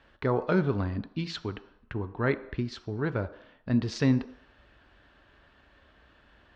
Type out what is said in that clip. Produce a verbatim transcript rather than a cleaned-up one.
go overland eastward to a great peaceful river, and descend